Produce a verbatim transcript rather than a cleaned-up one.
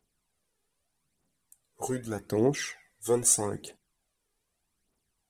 Rue de la Tanche, vingt-cinq